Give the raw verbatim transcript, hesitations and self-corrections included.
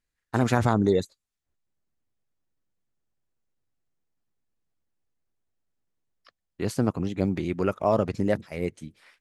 انا مش عارف اعمل ايه يا اسطى. يا اسطى ما كانوش جنبي، ايه بقول لك اقرب اتنين ليا في حياتي.